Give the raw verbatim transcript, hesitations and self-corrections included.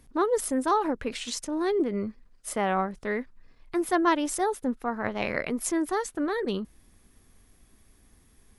Mama sends all her pictures to London, said Arthur, and somebody sells them for her there and sends us the money.